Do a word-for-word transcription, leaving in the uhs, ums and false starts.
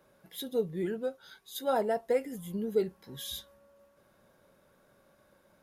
Pseudobulbe, soit à l'apex d'une nouvelle pousse.